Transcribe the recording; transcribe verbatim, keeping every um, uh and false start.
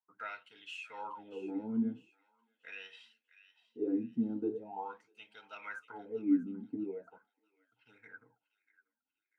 escutar aquele chove no Lônia. É. E aí quem anda de moto tem que andar mais pro rumo que nunca.